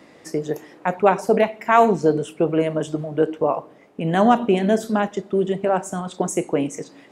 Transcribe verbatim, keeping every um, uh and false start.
Ou seja, atuar sobre a causa dos problemas do mundo atual e não apenas uma atitude em relação às consequências.